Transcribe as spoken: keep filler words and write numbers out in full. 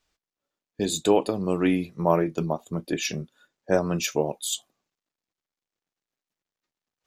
His daughter Marie married the mathematician Hermann Schwarz.